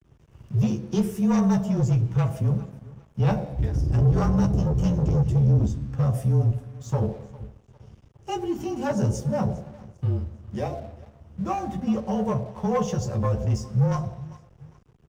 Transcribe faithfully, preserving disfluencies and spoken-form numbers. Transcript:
The, if you are not using perfume, yeah? Yes. And you are not intending to use perfume soap, everything has a smell. Mm. Yeah? Don't be over cautious about this.